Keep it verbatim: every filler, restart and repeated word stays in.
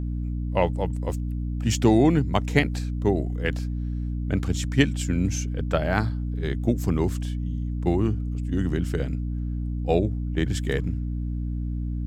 at, at, at blive stående markant på, at man principielt synes, at der er øh, god fornuft i både at styrke velfærden og lette skatten.